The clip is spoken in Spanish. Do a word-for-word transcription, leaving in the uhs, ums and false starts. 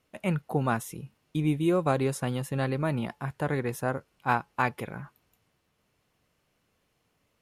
en Kumasi y vivió varios años en Alemania hasta regresar a Accra.